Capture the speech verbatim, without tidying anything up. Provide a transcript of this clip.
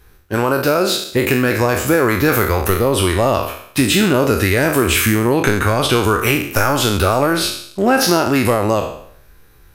And when it does, it can make life very difficult for those we love. Did you know that the average funeral can cost over eight thousand dollars? Let's not leave our loved